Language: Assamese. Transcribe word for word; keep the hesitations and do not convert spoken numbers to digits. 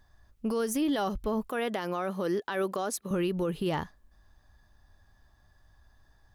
গজি লহপহ কৰে ডাঙৰ হল আৰু গছ ভৰি বঢ়িয়া